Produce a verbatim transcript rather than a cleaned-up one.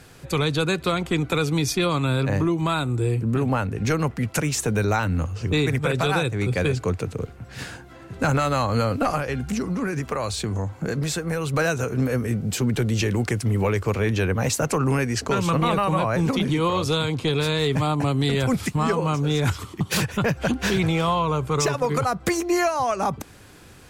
Tu l'hai già detto anche in trasmissione, il eh, Blue Monday. Il Blue Monday, il giorno più triste dell'anno. Sì, quindi preparatevi, detto, cari sì. ascoltatori. No, no, no, no, no, è il lunedì prossimo. Mi, mi ero sbagliato. Subito D J Luket mi vuole correggere, ma è stato il lunedì scorso. Mamma mia, no, no, no, è puntigliosa anche lei, mamma mia. Mamma mia. Sì. Pignola, però. Siamo con la pignola.